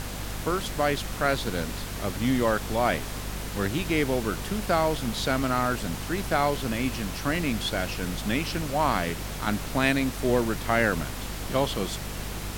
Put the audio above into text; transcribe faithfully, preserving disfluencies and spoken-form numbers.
first vice president of New York Life, where he gave over two thousand seminars and three thousand agent training sessions nationwide on planning for retirement. He also